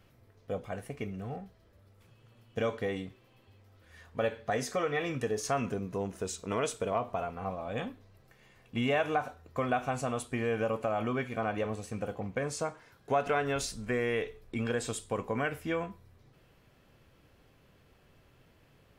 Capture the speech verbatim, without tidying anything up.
Pero parece que no. Pero ok. Vale, país colonial interesante entonces. No me lo esperaba para nada, ¿eh? Lidiar la, con la Hansa nos pide derrotar a Lübeck y ganaríamos la siguiente recompensa. Cuatro años de ingresos por comercio.